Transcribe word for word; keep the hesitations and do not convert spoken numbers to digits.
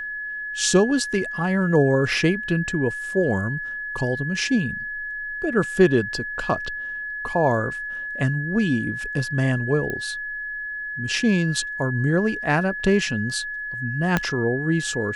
So is the iron ore shaped into a form called a machine, better fitted to cut, carve, and weave as man wills. Machines are merely adaptations of natural resources.